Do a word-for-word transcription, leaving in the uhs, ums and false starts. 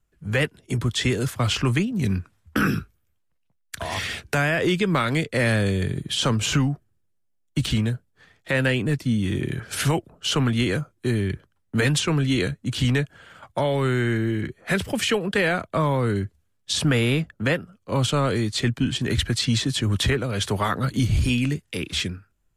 vand importeret fra Slovenien. Der er ikke mange af som Su i Kina. Han er en af de øh, få sommelierer, øh, vandsommelierer i Kina. Og øh, hans profession, det er at øh, smage vand, og så øh, tilbyde sin ekspertise til hoteller og restauranter i hele Asien.